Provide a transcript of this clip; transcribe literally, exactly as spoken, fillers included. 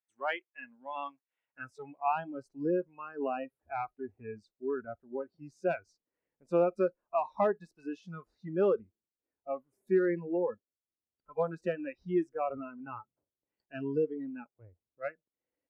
right and wrong, and so I must live my life after his word, after what he says. And so that's a, a heart disposition of humility, of fearing the Lord, of understanding that he is God and I'm not, and living in that way, right?